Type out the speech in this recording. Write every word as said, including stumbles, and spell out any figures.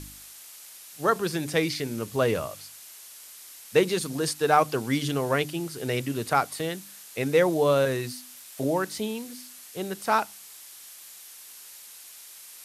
representation in the playoffs. They just listed out the regional rankings and they do the top ten. And there was four teams in the top